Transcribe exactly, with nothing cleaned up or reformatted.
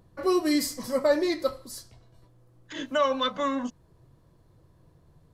Boobies! I need those! No, my boobs!